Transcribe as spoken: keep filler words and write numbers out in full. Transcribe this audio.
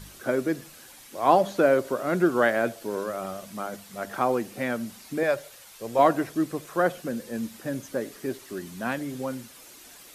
COVID. Also, for undergrad, for uh, my, my colleague Cam Smith, the largest group of freshmen in Penn State's history, ninety-one